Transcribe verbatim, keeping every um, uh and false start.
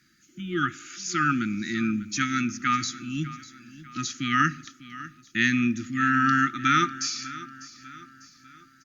fourth sermon in John's Gospel thus far, and we're about